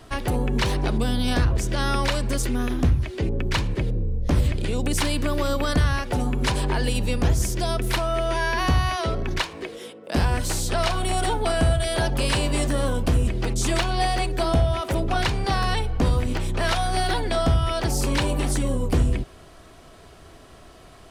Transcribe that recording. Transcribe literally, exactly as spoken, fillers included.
I burn your house down with a smile. You be sleeping with one eye closed. I leave you messed up for a while. I showed you the world and I gave you the key, but you let it go off for one night, boy. Now that I know all the secrets you keep.